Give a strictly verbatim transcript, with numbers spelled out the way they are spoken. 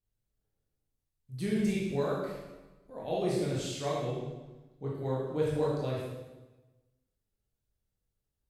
do deep work, we're always going to struggle with work, with work life.